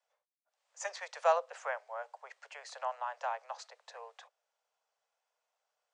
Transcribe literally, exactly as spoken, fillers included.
Since we've developed the framework, we've produced an online diagnostic tool to